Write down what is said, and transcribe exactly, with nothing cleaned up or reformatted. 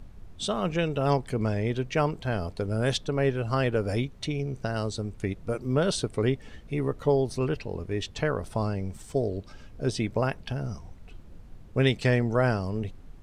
Sergeant Alcmeida jumped out at an estimated height of eighteen thousand feet, but mercifully he recalls little of his terrifying fall as he blacked out. When he came round,